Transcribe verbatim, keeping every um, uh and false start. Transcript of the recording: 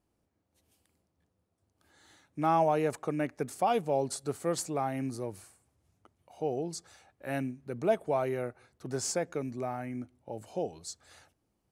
Now I have connected five volts to the first lines of holes and the black wire to the second line of holes.